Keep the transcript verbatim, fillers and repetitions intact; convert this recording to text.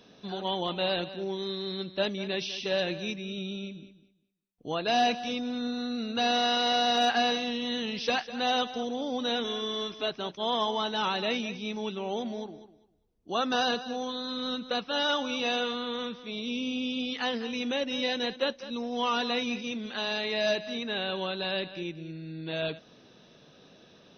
وما كنت من الشاهدين ولكننا أنشأنا قرونا فتطاول عليهم العمر وما كنت ثاويا في أهل مدين تتلو عليهم آياتنا ولكننا